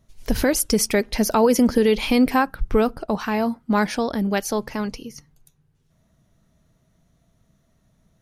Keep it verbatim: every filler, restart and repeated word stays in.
The first district has always included Hancock, Brooke, Ohio, Marshall, and Wetzel counties.